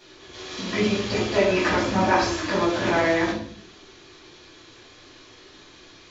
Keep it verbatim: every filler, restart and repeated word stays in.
Гриб-трутовик Краснодарского края.